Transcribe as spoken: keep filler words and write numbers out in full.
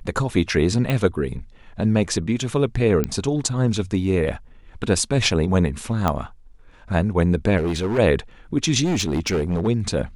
The coffee tree is an evergreen and makes a beautiful appearance at all times of the year, but especially when in flower, and when the berries are red, which is usually during the winter.